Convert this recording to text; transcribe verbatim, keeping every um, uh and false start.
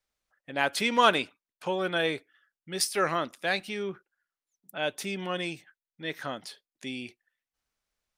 And now T-Money pulling a Mister Hunt. Thank you, uh, T-Money Nick Hunt, the